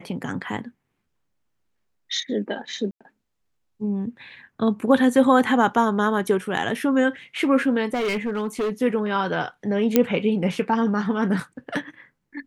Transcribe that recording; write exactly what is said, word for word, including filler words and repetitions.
挺感慨的。是的，是的。嗯，呃，不过他最后他把爸爸妈妈救出来了，说明是不是说明在人生中其实最重要的能一直陪着你的是爸爸妈妈呢？